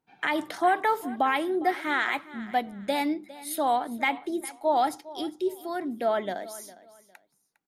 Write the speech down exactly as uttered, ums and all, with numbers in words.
I thought of buying the hat but then saw that it cost eighty-four dollars.